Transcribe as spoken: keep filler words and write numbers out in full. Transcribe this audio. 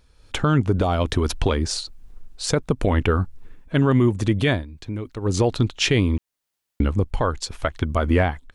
turned the dial to its place, set the pointer, and removed it again to note the resultant change of the parts affected by the act.